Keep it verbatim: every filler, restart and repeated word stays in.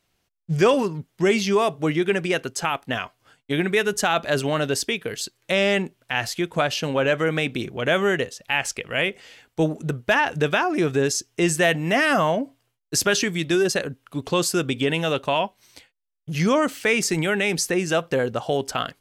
they'll raise you up where you're going to be at the top now. You're going to be at the top as one of the speakers and ask your question, whatever it may be, whatever it is, ask it, right? But the ba- the value of this is that now, especially if you do this at close to the beginning of the call, your face and your name stays up there the whole time.